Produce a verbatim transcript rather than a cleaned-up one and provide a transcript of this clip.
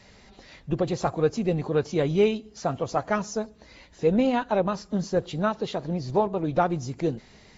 După ce s-a curățit de necurăția ei, s-a întors acasă, femeia a rămas însărcinată și a trimis vorbă lui David zicând: